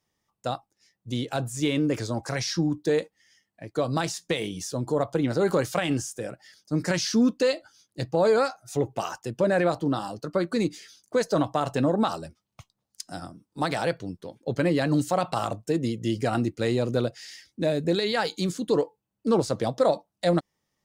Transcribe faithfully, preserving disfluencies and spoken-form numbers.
di aziende che sono cresciute, ecco, MySpace, ancora prima, te lo ricordi, Friendster, sono cresciute e poi eh, floppate, poi ne è arrivato un altro, poi, quindi questa è una parte normale. Uh, magari appunto OpenAI non farà parte di, di grandi player del, eh, dell'A I in futuro, non lo sappiamo, però è una